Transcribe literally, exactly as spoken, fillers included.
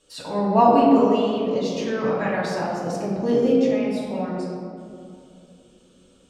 or what we believe is true about ourselves, this completely transforms